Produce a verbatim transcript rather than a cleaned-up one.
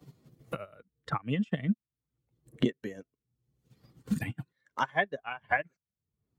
uh, Tommy and Shane. Get bent. Damn. I had to, I had